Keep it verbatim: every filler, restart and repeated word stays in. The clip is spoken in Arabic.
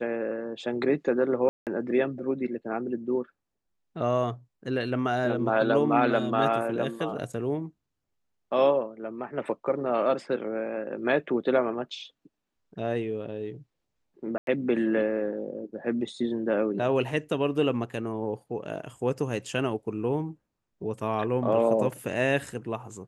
آه، شانجريتا ده اللي هو كان ادريان برودي اللي كان عامل الدور. اه ل- لما لما لما لما كلهم آه، ماتوا في لما الاخر لما قتلوهم. اه لما احنا فكرنا ارثر آه، مات وطلع ما ماتش. ايوه ايوه. بحب ال بحب السيزون ده قوي لا، يعني. والحتة برضو لما كانوا أخو... اخواته هيتشنقوا كلهم، وطلع لهم اه بالخطاف في اخر لحظة.